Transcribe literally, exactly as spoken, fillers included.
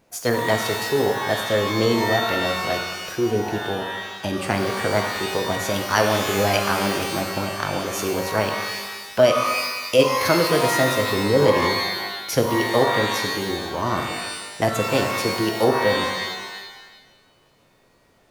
That's their, that's their tool. That's their main weapon of like proving people and trying to correct people by saying, I want to be right, I want to make my point, I want to see what's right. But it comes with a sense of humility to be open to being wrong. That's the thing, to be open